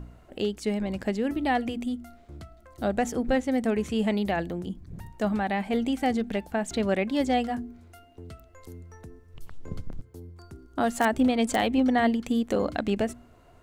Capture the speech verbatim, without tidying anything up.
एक जो है मैंने खजूर भी डाल दी थी और बस ऊपर से मैं थोड़ी सी हनी डाल दूँगी तो हमारा हेल्दी सा जो ब्रेकफास्ट है वो रेडी हो जाएगा। और साथ ही मैंने चाय भी बना ली थी, तो अभी बस